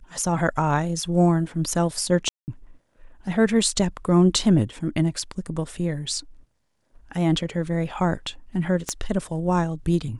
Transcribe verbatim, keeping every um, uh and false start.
I saw her eyes, worn from self-searching. I heard her step grown timid from inexplicable fears. I entered her very heart and heard its pitiful, wild beating.